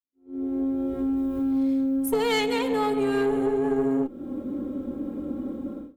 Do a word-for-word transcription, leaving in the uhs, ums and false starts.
Senin o gün